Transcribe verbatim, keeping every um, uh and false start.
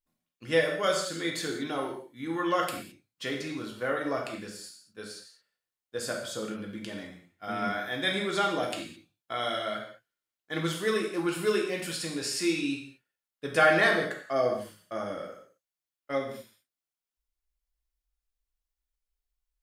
Yeah, it was to me too. You know, you were lucky. J D was very lucky this this this episode in the beginning, Mm. uh, and then he was unlucky. Uh, and it was really it was really interesting to see the dynamic of uh, of